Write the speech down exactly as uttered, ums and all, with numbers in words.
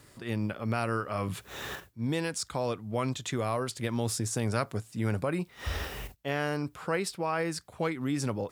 in a matter of minutes, call it one to two hours to get most of these things up with you and a buddy. And priced wise, quite reasonable.